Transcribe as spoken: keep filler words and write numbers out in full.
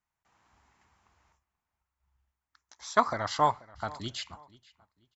все хорошо отлично